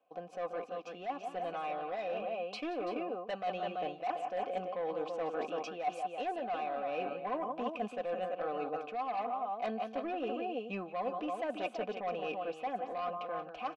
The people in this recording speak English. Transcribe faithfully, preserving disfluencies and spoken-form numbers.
and silver E T Fs in an I R A. Two, the money you've invested in gold or silver E T Fs in an I R A won't be considered an early withdrawal. And three, you won't be subject to the twenty-eight percent long-term tax